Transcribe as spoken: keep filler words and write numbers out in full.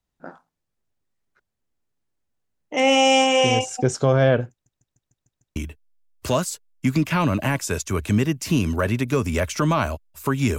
Eh, Tienes que escoger. Plus, you can count on access to a committed team ready to go the extra mile for you.